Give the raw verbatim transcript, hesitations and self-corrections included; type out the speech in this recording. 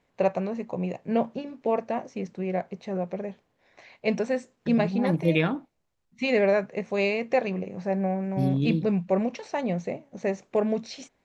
tratándose de comida. No importa si estuviera echado a perder. Entonces, No, ¿en imagínate, serio? sí, de verdad, eh, fue terrible. O sea, no, no, y Sí. por por muchos años, ¿eh? O sea, es por muchísimos.